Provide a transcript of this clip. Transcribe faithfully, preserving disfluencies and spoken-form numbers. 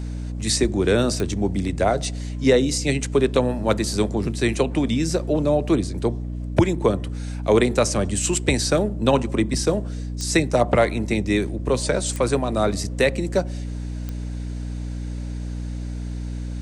de segurança, de mobilidade, e aí sim a gente poder tomar uma decisão conjunta se a gente autoriza ou não autoriza. Então, por enquanto, a orientação é de suspensão, não de proibição, sentar para entender o processo, fazer uma análise técnica